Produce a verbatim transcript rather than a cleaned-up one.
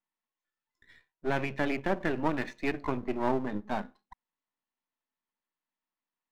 La vitalitat del monestir continuà augmentant.